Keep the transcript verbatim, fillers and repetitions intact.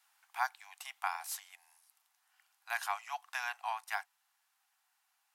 พักอยู่ที่ป่าซีนและเขายกเดินออกจาก